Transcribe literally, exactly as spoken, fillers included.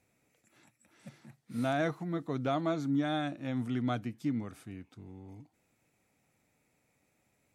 να έχουμε κοντά μας μια εμβληματική μορφή του